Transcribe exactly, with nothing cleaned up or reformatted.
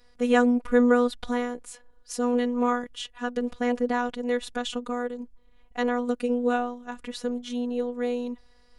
The young primrose plants, sown in March, have been planted out in their special garden, and are looking well after some genial rain.